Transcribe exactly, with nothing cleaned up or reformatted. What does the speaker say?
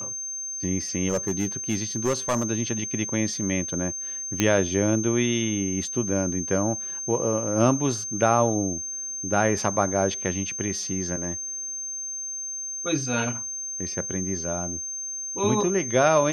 Sim, sim, eu acredito que existem duas formas da gente adquirir conhecimento, né? Viajando e estudando. Então, o- a- ambos dá o, dá essa bagagem que a gente precisa, né? Pois é. Esse aprendizado. Muito Ô, legal,